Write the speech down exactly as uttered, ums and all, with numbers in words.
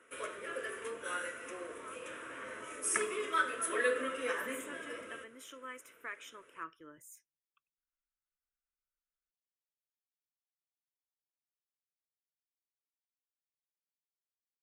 Of initialized fractional calculus.